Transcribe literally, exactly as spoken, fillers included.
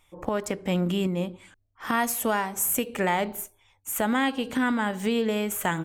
pote pengine, haswa cichlids, samaki kama vile sang